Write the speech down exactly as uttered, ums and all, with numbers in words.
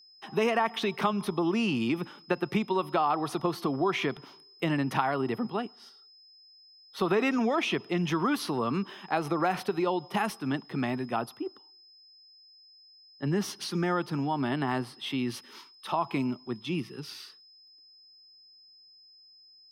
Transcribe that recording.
They had actually come to believe that the people of God were supposed to worship in an entirely different place. So they didn't worship in Jerusalem as the rest of the Old Testament commanded God's people. And this Samaritan woman, as she's talking with Jesus,